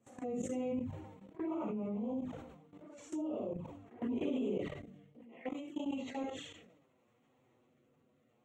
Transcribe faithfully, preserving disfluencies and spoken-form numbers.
I'd say, you're not normal, you're slow, an idiot, everything you touch